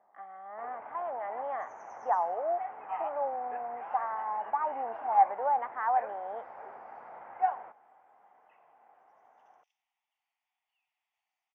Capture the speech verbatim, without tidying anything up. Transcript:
อ่าถ้าอย่างนั้นเนี่ยเดี๋ยวคุณลุงจะได้วีลแชร์ไปด้วยนะคะวันนี้